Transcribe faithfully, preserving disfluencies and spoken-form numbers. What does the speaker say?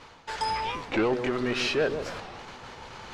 Guild giving me shit.